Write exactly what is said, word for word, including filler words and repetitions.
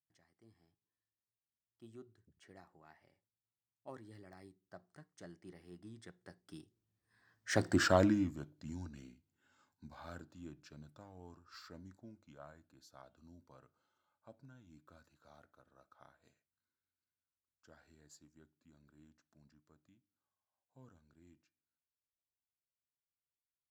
चाहते हैं कि युद्ध छिड़ा हुआ है और यह लड़ाई तब तक चलती रहेगी जब तक कि शक्तिशाली व्यक्तियों ने भारतीय जनता और श्रमिकों की आय के साधनों पर अपना एकाधिकार कर रखा है। चाहे ऐसे व्यक्ति अंग्रेज पूंजीपति और अंग्रेज